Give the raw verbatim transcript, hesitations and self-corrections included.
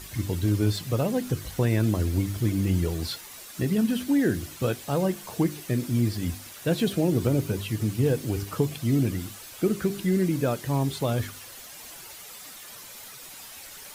people do this, but I like to plan my weekly meals. Maybe I'm just weird, but I like quick and easy. That's just one of the benefits you can get with CookUnity. Go to cookunity dot com slash